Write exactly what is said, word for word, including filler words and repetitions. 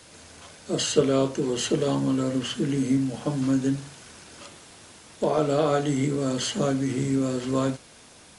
अस्सलातु वस्सलामु अला रसूलिहि मुहम्मदिन व अला आलिहि व अस्हाबिहि व अज़वाजिहि